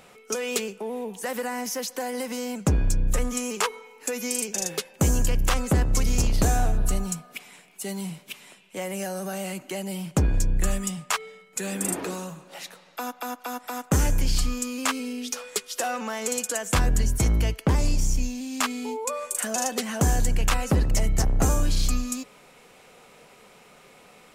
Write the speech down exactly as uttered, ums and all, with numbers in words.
Louis, zawierają sztale wiem. Fendi, hoodie, денег как-то не забудешь. Тяни, тяни, я не голова, я гений. Грэмми, Грэмми, go. Отыщи, что в моих глазах блестит, как айси. Холодный, холодный, как айсберг, это оуши.